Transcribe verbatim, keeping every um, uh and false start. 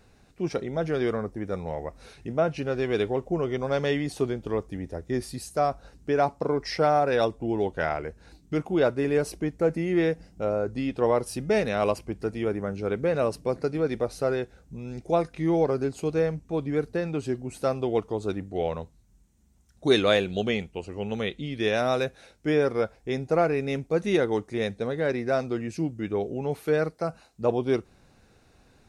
Tu cioè, immagina di avere un'attività nuova, immagina di avere qualcuno che non hai mai visto dentro l'attività, che si sta per approcciare al tuo locale, per cui ha delle aspettative eh, di trovarsi bene, ha l'aspettativa di mangiare bene, ha l'aspettativa di passare mh, qualche ora del suo tempo divertendosi e gustando qualcosa di buono. Quello è il momento, secondo me, ideale per entrare in empatia col cliente, magari dandogli subito un'offerta da poter